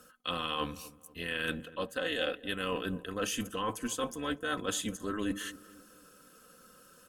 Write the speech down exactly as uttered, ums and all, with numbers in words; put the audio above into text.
Um, and I'll tell you, you know, in, unless you've gone through something like that, unless you've literally